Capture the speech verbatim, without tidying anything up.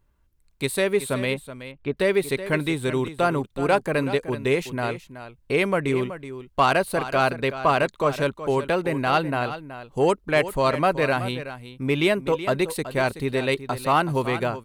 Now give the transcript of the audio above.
ਕਿਸੇ ਵੀ ਸਮੇਂ ਕਿਤੇ ਵੀ ਸਿੱਖਣ ਦੀ ਜ਼ਰੂਰਤਾਂ ਨੂੰ ਪੂਰਾ ਕਰਨ ਦੇ ਉਦੇਸ਼ ਨਾਲ ਇਹ ਮੋਡਿਊਲ ਭਾਰਤ ਸਰਕਾਰ ਦੇ ਭਾਰਤ ਕੌਸ਼ਲ ਪੋਰਟਲ ਦੇ ਨਾਲ ਨਾਲ ਹੋਰ ਪਲੈਟਫਾਰਮਾਂ ਦੇ ਰਾਹੀਂ ਮਿਲੀਅਨ ਤੋਂ ਅਧਿਕ ਸਿੱਖਿਆਰਥੀ ਦੇ ਲਈ ਅਸਾਨ ਹੋਵੇਗਾ।